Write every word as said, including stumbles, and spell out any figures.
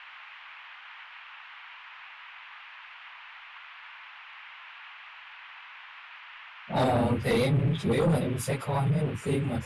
Ờ, thì em chủ yếu là em sẽ coi mấy bộ phim mà